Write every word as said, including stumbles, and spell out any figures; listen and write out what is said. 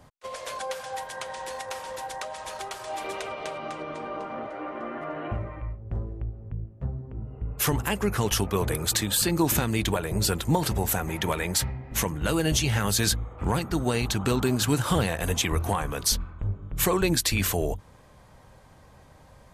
From agricultural buildings to single-family dwellings and multiple-family dwellings, from low-energy houses right the way to buildings with higher energy requirements, Frolings T four